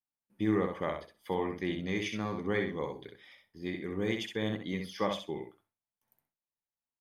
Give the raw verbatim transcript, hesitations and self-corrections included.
bureaucrat for the National Railroad, the Reichsbahn in Strasbourg.